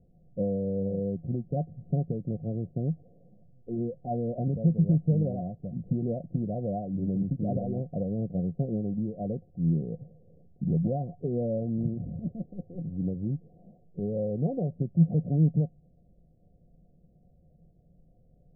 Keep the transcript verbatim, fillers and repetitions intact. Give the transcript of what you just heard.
euh, tous les quatre, cinq avec notre ingé son. Et euh, un autre petit seul, voilà, qui est là, qui est là, voilà, il est magnifique, Adrien, Adrien notre ingé son, et on a oublié Alex qui, euh, qui doit boire, et euh, j'imagine. Et euh, non, ben, on s'est tous retrouvés autour